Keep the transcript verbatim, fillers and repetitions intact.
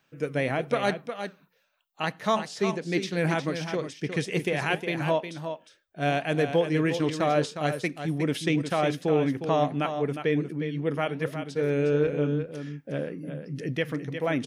that they had. But I, but I, I can't I see can't that Michelin had much choice, choice because if it had been hot, uh, and they bought the original tyres, I think you would have seen tyres falling apart, and that would have been you would have had a different, uh, um, uh, a different complaint.